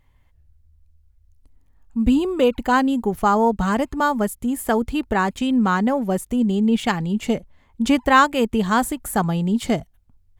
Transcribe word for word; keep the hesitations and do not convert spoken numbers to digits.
ભીમબેટકાની ગુફાઓ ભારતમાં વસતી સૌથી પ્રાચીન માનવ વસ્તીની નિશાની છે, જે પ્રાગૈતિહાસિક સમયની છે.